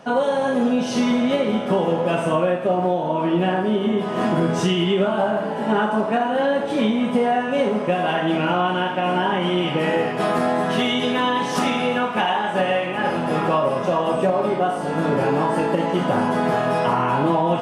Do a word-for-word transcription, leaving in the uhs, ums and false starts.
川西へ行こうか、それとも南。うちは後から聞いてあげるから今は泣かないで。東の風が吹く頃長距離バスが乗せてきたあの